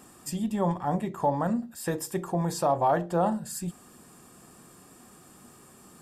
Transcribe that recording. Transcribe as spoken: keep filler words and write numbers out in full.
Präsidium angekommen, setzte Kommissar Walter sich